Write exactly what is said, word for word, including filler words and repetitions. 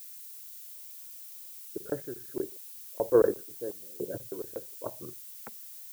The pressure switch operates the same way as the recessor button.